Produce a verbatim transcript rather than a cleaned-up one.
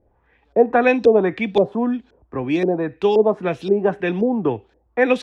El talento del equipo azul proviene de todas las ligas del mundo, en los